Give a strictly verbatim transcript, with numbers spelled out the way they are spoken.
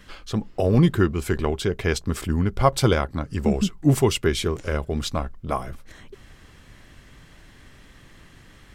som oven i købet fik lov til at kaste med flyvende paptallerkener i vores U F O-special af Rumsnak Live.